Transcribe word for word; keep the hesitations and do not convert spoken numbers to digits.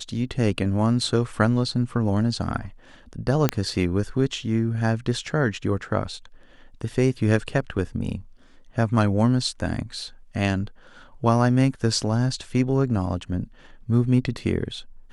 you take in one so friendless and forlorn as I, the delicacy with which you have discharged your trust, the faith you have kept with me, have my warmest thanks, and, while I make this last feeble acknowledgment, move me to tears.